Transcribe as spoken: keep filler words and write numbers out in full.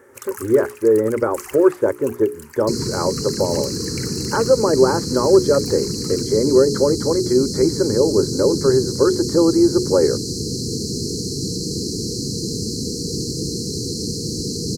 Yes, in about four seconds, it dumps out the following. As of my last knowledge update, in January twenty twenty-two, Taysom Hill was known for his versatility as a player.